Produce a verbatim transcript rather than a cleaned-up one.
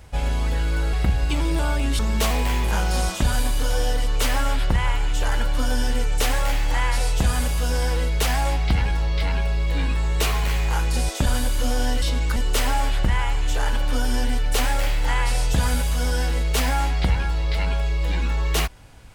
You know you should know. I'm just trying to put it down, trying to put it down, just trying to put it down. I'm just trying to put it down, trying to put it down, just trying to put it down.